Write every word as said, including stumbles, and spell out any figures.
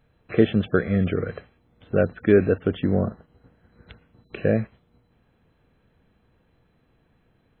applications for Android. So that's good. That's what you want. Okay.